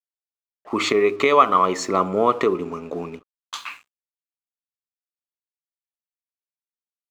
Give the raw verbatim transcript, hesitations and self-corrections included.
husherekewa na Waislamu wote ulimwenguni.